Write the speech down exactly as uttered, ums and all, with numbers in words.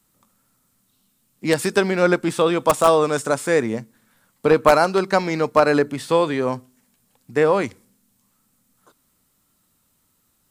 Y así terminó el episodio pasado de nuestra serie, preparando el camino para el episodio de hoy.